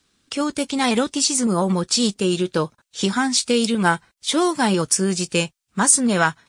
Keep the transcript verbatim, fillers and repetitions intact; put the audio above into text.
狂的なエロティシズムを用いていると批判しているが、生涯を通じて、マスネは